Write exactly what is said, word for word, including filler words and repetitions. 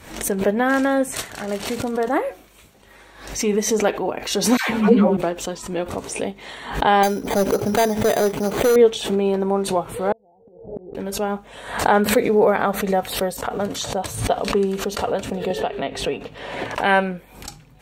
Some bananas and a cucumber there. See, this is like all extras. No bread besides the milk, obviously. Um, so I've got some Benefit original cereal just for me in the morning to walk for them as well. Um, fruity water Alfie loves for his packed lunch. So that's, that'll be for his packed lunch when he goes back next week. Um,